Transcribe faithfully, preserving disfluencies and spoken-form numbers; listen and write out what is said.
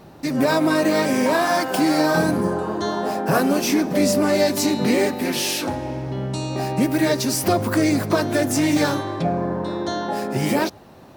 Тебя моря и океан, а ночью письма я тебе пишу и прячу стопкой их под одеял. Я